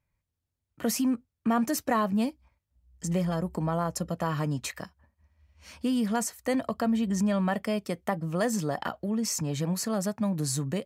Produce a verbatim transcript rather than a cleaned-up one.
Prosím, mám to správně? Zdvihla ruku malá copatá Hanička. Její hlas v ten okamžik zněl Markétě tak vlezle a úlisně, že musela zatnout zuby